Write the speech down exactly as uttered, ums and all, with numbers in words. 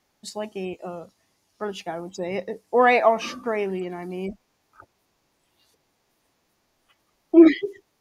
just like a uh, British guy would say it, or a Australian, I mean.